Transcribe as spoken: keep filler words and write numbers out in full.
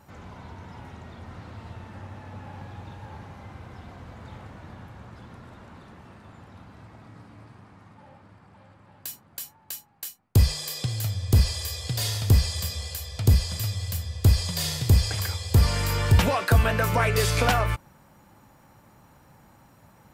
Welcome in the Writers Club.